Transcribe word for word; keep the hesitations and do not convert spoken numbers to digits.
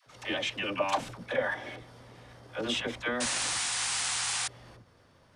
Yeah, I should get it off. There. There's a shifter.